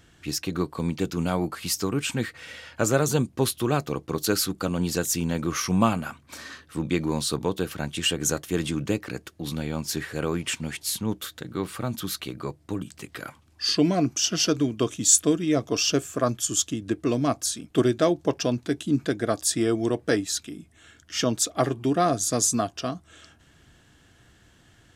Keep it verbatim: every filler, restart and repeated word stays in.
Pieskiego Komitetu Nauk Historycznych, a zarazem postulator procesu kanonizacyjnego Schumana. W ubiegłą sobotę Franciszek zatwierdził dekret uznający heroiczność cnót tego francuskiego polityka. Schuman przeszedł do historii jako szef francuskiej dyplomacji, który dał początek integracji europejskiej. Ksiądz Ardura zaznacza,